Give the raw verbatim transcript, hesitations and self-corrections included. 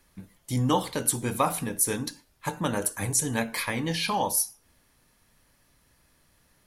die noch dazu bewaffnet sind, hat man als Einzelner keine Chance.